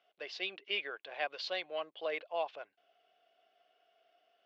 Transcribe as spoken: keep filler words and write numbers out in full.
They seemed eager to have the same one played often.